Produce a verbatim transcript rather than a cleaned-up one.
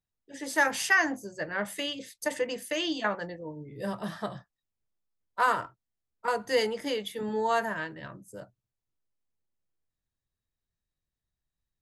就是像扇子在那儿飞，在水里飞一样的那种鱼啊啊啊！对，你可以去摸它那样子。